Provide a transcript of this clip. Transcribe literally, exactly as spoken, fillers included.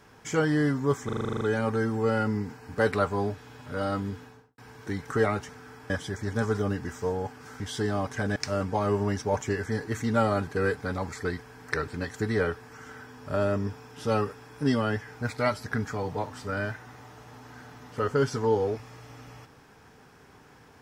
Show you roughly how to um, bed level um, the Creality. Yes, if you've never done it before, you see R ten, um, by all means watch it. If you if you know how to do it, then obviously go to the next video. Um, so anyway, let's start the control box there. So first of all,